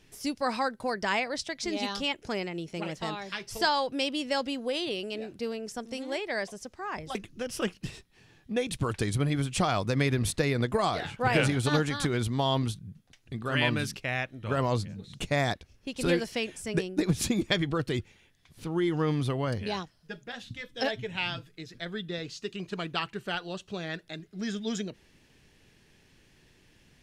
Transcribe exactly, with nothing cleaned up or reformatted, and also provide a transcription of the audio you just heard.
super hardcore diet restrictions, yeah. you can't plan anything right. with him. So maybe they'll be waiting and yeah. doing something mm-hmm. later as a surprise. Like that's like Nate's birthdays when he was a child. They made him stay in the garage yeah. right. because he was allergic uh-huh. to his mom's and grandma's, grandma's cat and dog. grandma's yes. cat. He could so hear they, the faint singing. They, they would sing Happy Birthday three rooms away. Yeah. The best gift that uh, I could have is every day sticking to my Doctor Fat Loss plan and losing a